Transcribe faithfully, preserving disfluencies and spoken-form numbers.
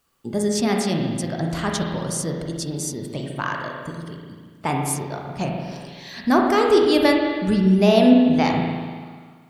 但是现在见名这个 untouchable 是已经是非法的的一个单字了 ，OK。然后 Gandhi even renamed them，